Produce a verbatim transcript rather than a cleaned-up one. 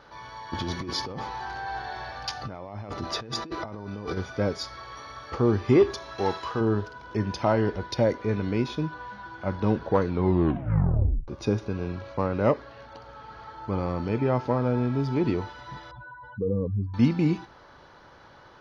which is good stuff. Now I have to test it. I don't know if that's per hit or per entire attack animation. I don't quite know the testing and find out, but uh, maybe I'll find out in this video. But um, his B B